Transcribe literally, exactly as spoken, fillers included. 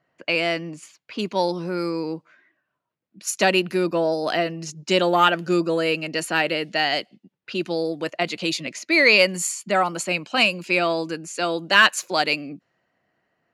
and people who studied Google and did a lot of Googling and decided that people with education experience, they're on the same playing field. And so that's flooding